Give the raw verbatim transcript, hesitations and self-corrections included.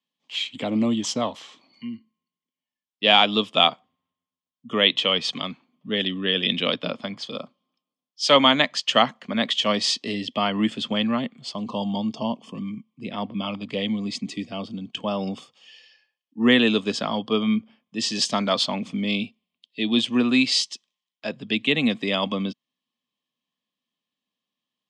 You got to know yourself. Mm. Yeah, I love that. Great choice, man. Really, really enjoyed that. Thanks for that. So my next track, my next choice is by Rufus Wainwright, a song called Montauk from the album Out of the Game, released in two thousand twelve. Really love this album. This is a standout song for me. It was released at the beginning of the album as